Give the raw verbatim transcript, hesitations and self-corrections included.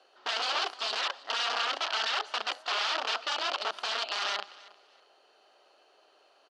My name is Dina, and I run the Honors of the Style located in Santa Ana.